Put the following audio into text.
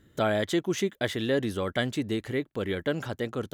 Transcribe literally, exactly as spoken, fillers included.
तळ्याचे कुशीक आशिल्ल्या रिसॉर्टांची देखरेख पर्यटन खातें करता.